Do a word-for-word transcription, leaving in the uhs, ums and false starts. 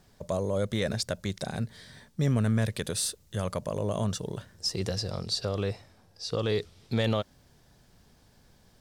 palloa jo pienestä pitäen. Millainen merkitys jalkapallolla on sulle? Siitä se on. Se oli, se oli meno.